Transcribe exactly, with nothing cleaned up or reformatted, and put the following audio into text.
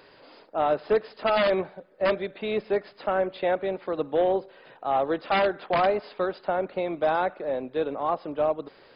Uh, six-time M V P, six-time champion for the Bulls. Uh, retired twice. First time came back and did an awesome job with the